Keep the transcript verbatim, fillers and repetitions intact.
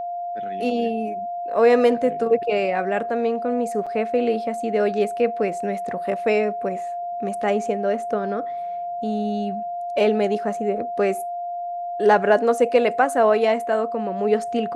Terrible, Y obviamente tuve terrible. que hablar también con mi subjefe y le dije así de, oye, es que pues nuestro jefe pues me está diciendo esto, ¿no? Y él me dijo así de, pues la verdad no sé qué le pasa, hoy ha estado como muy hostil